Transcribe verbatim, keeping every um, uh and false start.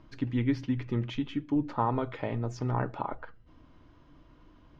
des Gebirges liegt im Chichibu-Tama-Kai-Nationalpark.